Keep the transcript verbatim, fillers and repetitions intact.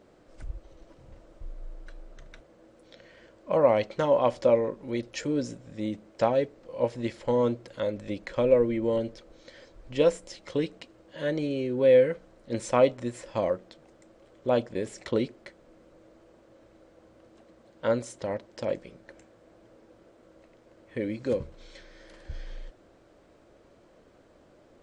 Alright, now after we choose the type of the font and the color we want, just click anywhere inside this heart, like this, click and start typing. Here we go.